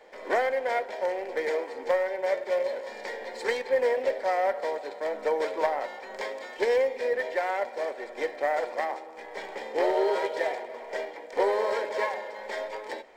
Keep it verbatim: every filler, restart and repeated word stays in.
Running out the phone bills and burning up gas. Sleeping in the car cause the front door's locked. Can't get a job cause his guitar's hot. Oh, Jack.